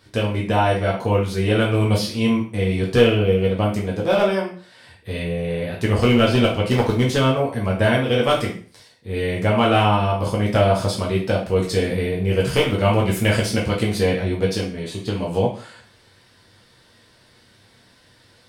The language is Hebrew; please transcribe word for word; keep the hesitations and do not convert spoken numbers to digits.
יותר מדי והכל, זה יהיה לנו נושאים יותר רלוונטיים לדבר עליהם. אתם יכולים להזין לפרקים הקודמים שלנו, הם עדיין רלוונטיים. גם על המכונית החשמלית, הפרויקט שניר התחיל, וגם עוד לפני כן שני פרקים שהיו בעצם סוג של מבוא.